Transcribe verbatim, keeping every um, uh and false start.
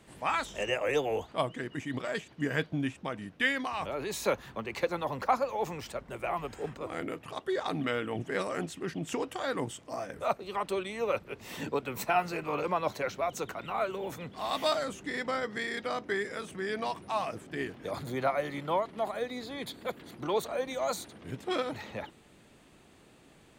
Was? Äh, der Euro. Da gebe ich ihm recht. Wir hätten nicht mal die D-Mark. Ja, siehst du. Und ich hätte noch einen Kachelofen statt eine Wärmepumpe. Eine Trappi-Anmeldung wäre inzwischen zuteilungsreif. Ja, ich gratuliere. Und im Fernsehen würde immer noch der schwarze Kanal laufen. Aber es gäbe weder B S W noch AfD. Ja, und weder Aldi Nord noch Aldi Süd. Bloß Aldi Ost. Bitte? Ja.